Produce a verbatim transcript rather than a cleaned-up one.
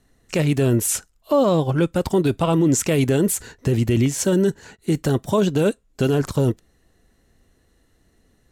Skydance. Or, le patron de Paramount Skydance, David Ellison, est un proche de Donald Trump.